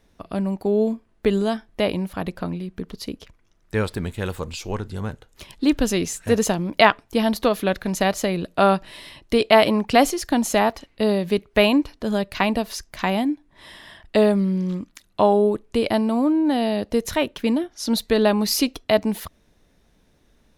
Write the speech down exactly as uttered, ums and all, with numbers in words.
og nogle gode billeder derinde fra Det Kongelige Bibliotek. Det er også det, man kalder for den sorte diamant. Lige præcis, det ja. er det samme. Ja, de har en stor, flot koncertsal, og det er en klassisk koncert øh, ved et band, der hedder Kind of Cyan. Øhm, og det er nogle, øh, det er tre kvinder, som spiller musik af den